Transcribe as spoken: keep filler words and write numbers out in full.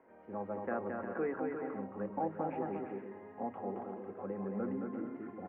C'est dans un cadre de cohérence qu'on pourrait enfin gérer, entre autres, les problèmes de mobilité.